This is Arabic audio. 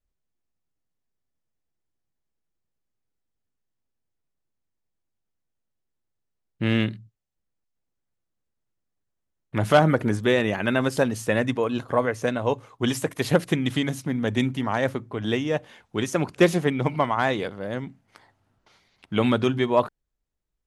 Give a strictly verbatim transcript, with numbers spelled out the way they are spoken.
امم انا فاهمك نسبيا. يعني انا مثلا السنه دي بقول لك رابع سنه اهو، ولسه اكتشفت ان في ناس من مدينتي معايا في الكليه، ولسه مكتشف ان هم معايا، فاهم؟ اللي هم دول بيبقوا